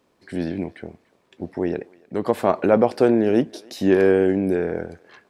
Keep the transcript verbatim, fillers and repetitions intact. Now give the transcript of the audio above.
exclusive, donc euh, vous pouvez y aller. Donc enfin, la Burton Lyric, qui est une des